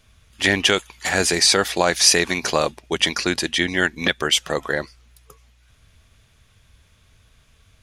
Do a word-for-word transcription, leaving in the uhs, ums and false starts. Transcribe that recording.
Janjuk has a surf life saving club which includes a junior Nippers program.